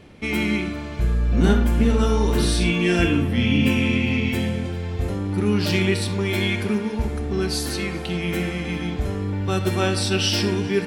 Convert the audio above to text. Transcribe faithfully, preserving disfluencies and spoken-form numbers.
Напела осень о любви, кружились мы круг пластинки под вальса Шуберта.